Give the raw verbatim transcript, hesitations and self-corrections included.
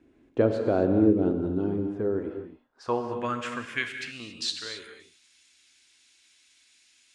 Just got new on the nine thirty. Sold a bunch for fifteen straight.